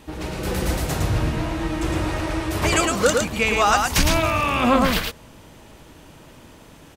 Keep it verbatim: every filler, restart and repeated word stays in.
Hey, don't look, you gay wads!